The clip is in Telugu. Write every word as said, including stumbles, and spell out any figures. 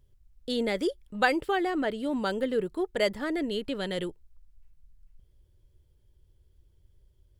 ఈ నది బంట్వాళ మరియు మంగళూరుకు ప్రధాన నీటి వనరు.